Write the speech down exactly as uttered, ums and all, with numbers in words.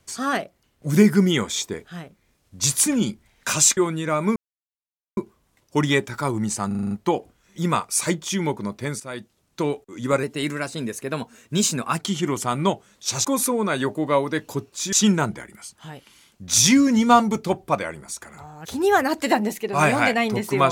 はい、腕組みをして、はい、実に歌詞を睨む堀江貴文さんと、今最注目の天才と言われているらしいんですけども、西野昭弘さんの賢そうな横顔でこっち新なんであります、はい、じゅうにまんぶ突破でありますから。気にはなってたんですけど、はいはい、読んでないんですよ。